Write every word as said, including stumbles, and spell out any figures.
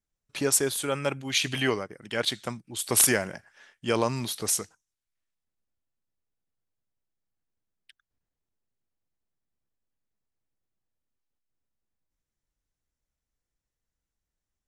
Piyasaya sürenler bu işi biliyorlar yani. Gerçekten ustası yani. Yalanın ustası.